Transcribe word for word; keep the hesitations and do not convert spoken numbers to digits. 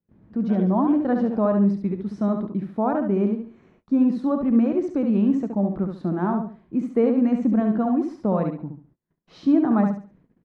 Tu de enorme trajetória no Espírito Santo e fora dele, que em sua primeira experiência como profissional esteve nesse brancão histórico. China, mas